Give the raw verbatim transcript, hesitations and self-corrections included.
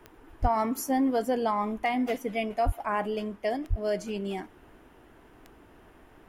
Thompson was a long-time resident of Arlington, Virginia.